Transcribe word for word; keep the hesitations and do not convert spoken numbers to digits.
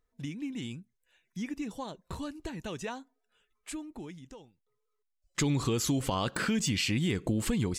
零零零，一个电话宽带到家。中国移动。中核苏伐科技实业股份有限